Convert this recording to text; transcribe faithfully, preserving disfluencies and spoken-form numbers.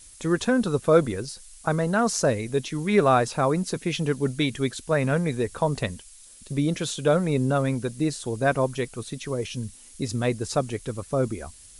To return to the phobias, I may now say that you realize how insufficient it would be to explain only their content, to be interested only in knowing that this or that object or situation is made the subject of a phobia.